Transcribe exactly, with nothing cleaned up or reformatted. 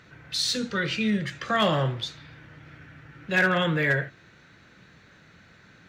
super huge proms that are on there.